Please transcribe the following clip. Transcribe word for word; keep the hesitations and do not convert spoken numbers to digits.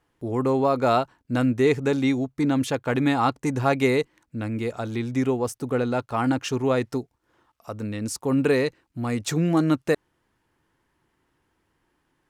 ಓಡೋವಾಗ ನನ್ ದೇಹ್ದಲ್ಲಿ ಉಪ್ಪಿನಂಶ ಕಡ್ಮೆ ಆಗ್ತಿದ್ಹಾಗೇ ನಂಗೆ ಅಲ್ಲಿಲ್ದಿರೋ ವಸ್ತುಗಳೆಲ್ಲ ಕಾಣಕ್ ಶುರು ಆಯ್ತು. ಅದ್ ನೆನ್ಸ್ಕೊಂಡ್ರೇ ಮೈ ಝುಮ್ ಅನ್ನತ್ತೆ.